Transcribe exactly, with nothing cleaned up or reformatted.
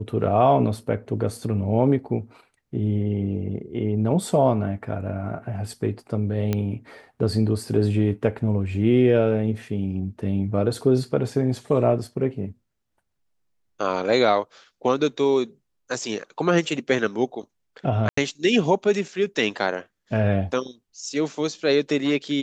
cultural, no aspecto gastronômico, e, e não só, né, cara, a respeito também das indústrias de tecnologia, enfim, tem várias coisas para serem exploradas por aqui. Ah, legal. Quando eu tô, assim, como a gente é de Pernambuco, Aham, a gente nem roupa de frio tem, cara. é, Então, se eu fosse pra aí, eu teria que